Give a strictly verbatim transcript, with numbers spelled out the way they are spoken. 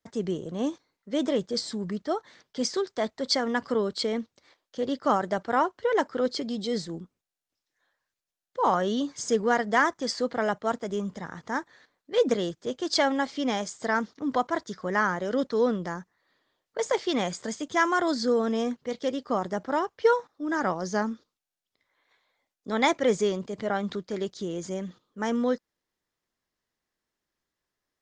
Guardate bene, vedrete subito che sul tetto c'è una croce che ricorda proprio la croce di Gesù. Poi, se guardate sopra la porta d'entrata, vedrete che c'è una finestra un po' particolare, rotonda. Questa finestra si chiama rosone perché ricorda proprio una rosa. Non è presente però in tutte le chiese, ma in molte